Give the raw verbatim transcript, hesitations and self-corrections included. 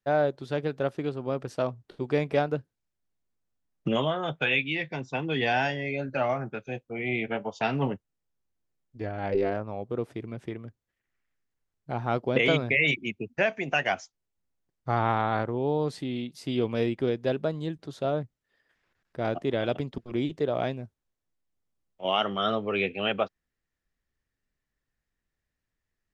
Ya, tú sabes que el tráfico se pone pesado. ¿Tú qué en qué andas? No, mano, estoy aquí descansando, ya llegué al trabajo, entonces estoy reposándome. Ya, ya, no, pero firme, firme. Ajá, Ey, cuéntame. ¿qué? ¿Y tú sabes pintar casa? Claro, si, si yo me dedico desde albañil, tú sabes. Cada tirar la pinturita y la vaina. Oh, hermano, porque ¿qué me pasa?